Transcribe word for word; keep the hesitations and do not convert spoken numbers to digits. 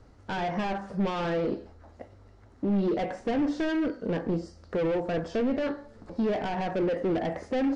I have my Wii extension. Let me go over and show you that. Here I have a little extension.